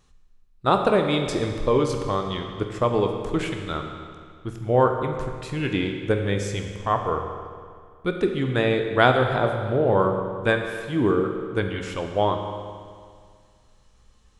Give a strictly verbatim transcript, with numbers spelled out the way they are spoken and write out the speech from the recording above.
Not that I mean to impose upon you the trouble of pushing them with more importunity than may seem proper, but that you may rather have more than fewer than you shall want.